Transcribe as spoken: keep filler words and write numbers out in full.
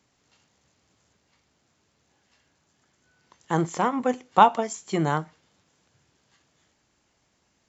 ансамбль папа стена